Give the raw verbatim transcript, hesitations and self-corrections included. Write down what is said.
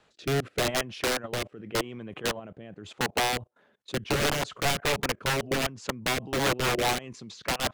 two fans sharing a love for the game and the Carolina Panthers football. So join us, crack open a cold one, some bubbly, a little wine, some scotch,